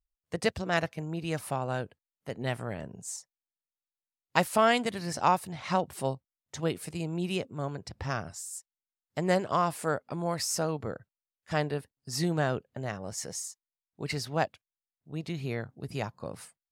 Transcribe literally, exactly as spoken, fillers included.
the diplomatic and media fallout that never ends. I find that it is often helpful to wait for the immediate moment to pass, and then offer a more sober kind of zoom-out analysis, which is what we do here with Yaakov.